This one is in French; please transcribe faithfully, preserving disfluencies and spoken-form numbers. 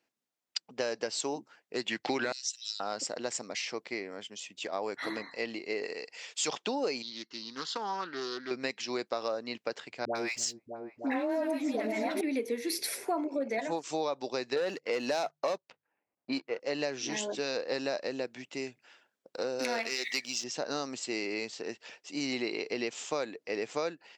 d'a- d'assaut. Et du coup, là, ça, ça- là, ça m'a choqué. Moi, je me suis dit, ah ouais, quand même, elle, est- surtout, il était innocent, hein, le, le mec joué par euh, Neil Patrick Harris. Ah ouais, ouais, lui, il avait rien, lui, il était juste fou amoureux d'elle. Faux, faux amoureux d'elle. Et là, hop, il- elle a juste, ouais. euh, elle a, elle a buté. Euh, Ouais. Et déguiser ça. Non, mais c'est, c'est- il est- elle est folle, elle est folle.